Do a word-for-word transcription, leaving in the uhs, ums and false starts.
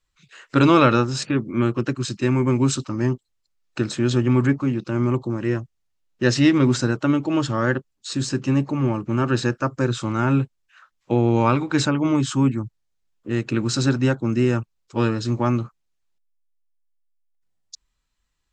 Pero no, la verdad es que me doy cuenta que usted tiene muy buen gusto también, que el suyo se oye muy rico y yo también me lo comería. Y así me gustaría también como saber si usted tiene como alguna receta personal o algo que es algo muy suyo, eh, que le gusta hacer día con día o de vez en cuando.